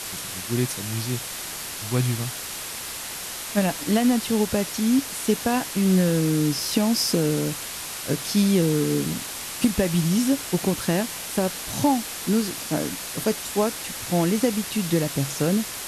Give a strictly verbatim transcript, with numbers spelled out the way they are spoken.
de rigoler, de s'amuser, on boit du vin. Voilà, la naturopathie, c'est pas une euh, science euh, qui euh, culpabilise, au contraire, ça prend nos, enfin, en fait, toi, tu prends les habitudes de la personne